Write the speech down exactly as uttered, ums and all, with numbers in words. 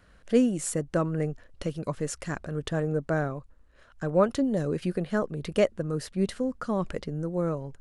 "Please," said Dummling, taking off his cap and returning the bow, "I want to know if you can help me to get the most beautiful carpet in the world."